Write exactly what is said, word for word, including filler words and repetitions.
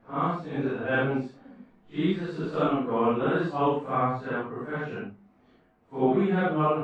passed into the heavens, Jesus the Son of God, let us hold fast our profession. For we have not